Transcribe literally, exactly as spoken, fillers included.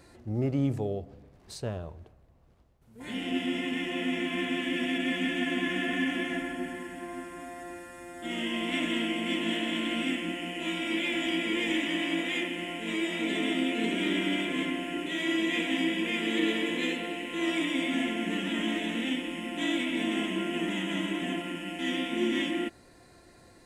medieval sound.